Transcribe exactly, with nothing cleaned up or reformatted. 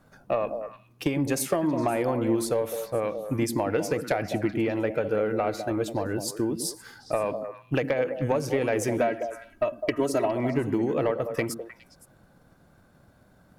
uh, came just from my own use of uh, these models like ChatGPT and like other large language models tools. Uh, like I was realizing that uh, it was allowing me to do a lot of things